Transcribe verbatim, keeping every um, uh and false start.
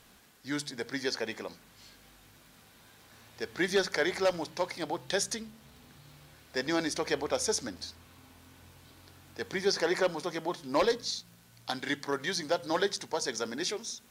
used in the previous curriculum. The previous curriculum was talking about testing. The new one is talking about assessment. The previous curriculum was talking about knowledge and reproducing that knowledge to pass examinations.